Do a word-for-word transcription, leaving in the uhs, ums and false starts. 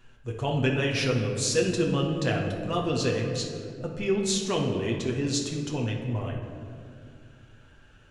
The combination of sentiment and plover's eggs appealed strongly to his Teutonic mind.